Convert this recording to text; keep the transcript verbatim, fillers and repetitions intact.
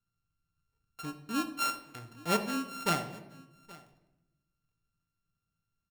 to each and every